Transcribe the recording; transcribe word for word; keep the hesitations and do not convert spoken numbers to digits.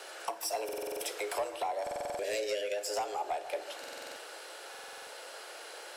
ob es eine gültige Grundlage für mehrjährige Zusammenarbeit gibt.